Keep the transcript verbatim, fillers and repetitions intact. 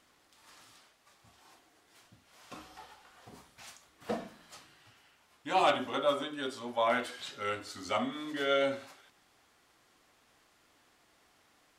Ja, die Bretter sind jetzt soweit äh, zusammenge